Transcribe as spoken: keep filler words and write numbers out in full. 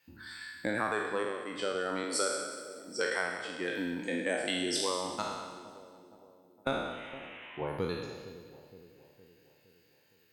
and how they play with each other. I mean, is that is that kind of what you get in, in F E as well? Uh, uh, why, but it.